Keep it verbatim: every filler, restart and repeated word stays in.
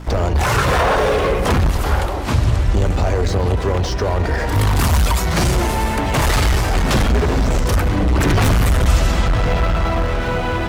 Done. The Empire's only grown stronger.